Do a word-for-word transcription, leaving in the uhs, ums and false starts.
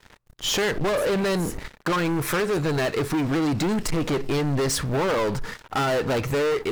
Sure. Well, and then going further than that, if we really do take it in this world, uh, like there,